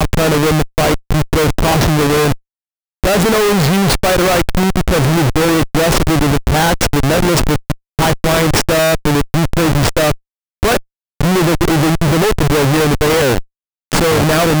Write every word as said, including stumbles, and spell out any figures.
trying to win the fight. He throws caution to win. Doesn't always use fighter I Q because he is very aggressive with his attacks, relentless with high flying stuff and with deep crazy stuff. But he is a, is a, he's a local boy here in the Bay Area. So now the